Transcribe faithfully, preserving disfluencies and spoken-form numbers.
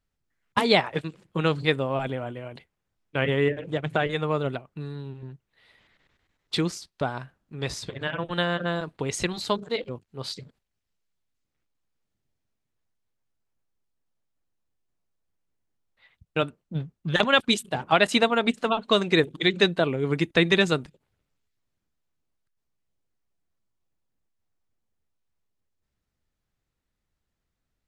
Ah, ya, es un objeto, vale, vale, vale. No, ya, ya- ya me estaba yendo para otro lado. Mm, chuspa, me suena a una... Puede ser un sombrero, no sé. Pero mm, dame una pista, ahora sí dame una pista más concreta. Quiero intentarlo, porque está interesante.